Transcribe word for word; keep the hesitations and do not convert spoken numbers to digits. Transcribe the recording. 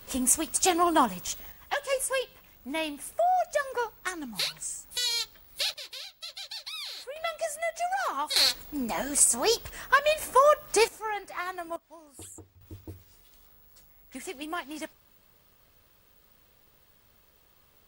King Sweep's general knowledge. OK, Sweep, name four jungle animals. Three monkeys and a giraffe? No, Sweep, I mean four different animals. Do you think we might need a...